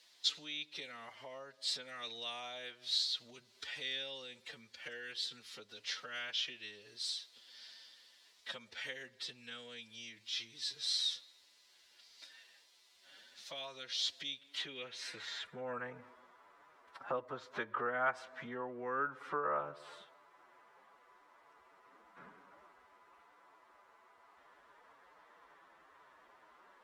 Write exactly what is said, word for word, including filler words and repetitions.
this week in our hearts and our lives would pale in comparison for the trash it is compared to knowing you, Jesus. Father, speak to us this morning. Help us to grasp your word for us.